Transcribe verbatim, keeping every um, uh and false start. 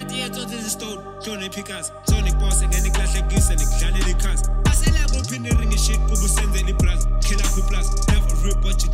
Diyatsothe izistone, Johnny Pickers, Sonic Boss ngeniklahlekisa nekudlalela ikhasi. Asela kuphinda ring shit kubusenze libras, kill up plus, never rip what you